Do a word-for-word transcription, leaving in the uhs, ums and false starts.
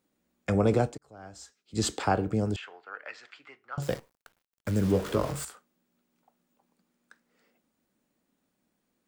And when I got to class, he just patted me on the shoulder as if he did nothing and then walked off.